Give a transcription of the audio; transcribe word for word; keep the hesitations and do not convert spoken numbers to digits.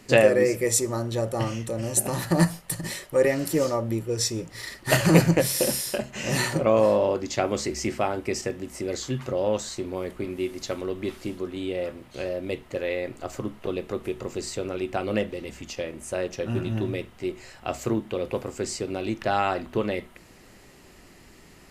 Cioè, direi che si mangia tanto, onestamente. Vorrei anch'io un hobby così. Però diciamo si, si fa anche servizi verso il prossimo e quindi diciamo l'obiettivo lì è eh, mettere a frutto le proprie professionalità, non è beneficenza, eh, cioè quindi tu Mhm. metti a frutto la tua professionalità, il tuo network